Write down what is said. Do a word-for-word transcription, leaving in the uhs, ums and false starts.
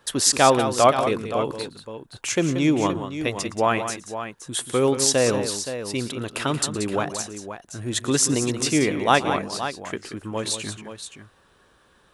'Twas scowling darkly at the boat, a trim new one, painted white, whose furled sails seemed unaccountably wet, and whose glistening interior likewise dripped with moisture.